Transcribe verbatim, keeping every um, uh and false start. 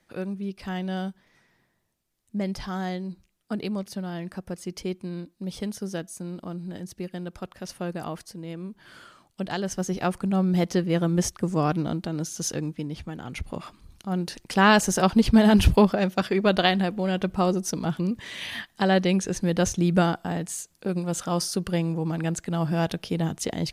irgendwie keine mentalen und emotionalen Kapazitäten, mich hinzusetzen und eine inspirierende Podcast-Folge aufzunehmen. Und alles, was ich aufgenommen hätte, wäre Mist geworden und dann ist das irgendwie nicht mein Anspruch. Und klar, es ist auch nicht mein Anspruch, einfach über dreieinhalb Monate Pause zu machen. Allerdings ist mir das lieber, als irgendwas rauszubringen, wo man ganz genau hört, okay, da hat sie eigentlich